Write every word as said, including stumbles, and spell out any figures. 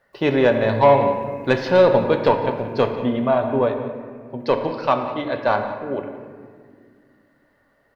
ที่เรียนในห้องเลคเชอร์ผมก็จดแต่ผมจดดีมากด้วยผมจดทุกคำที่อาจารย์พูด